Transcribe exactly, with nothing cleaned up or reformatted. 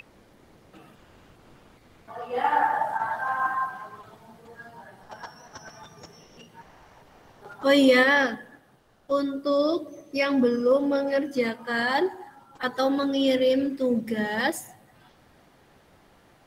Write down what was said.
Oh iya, untuk yang belum mengerjakan atau mengirim tugas,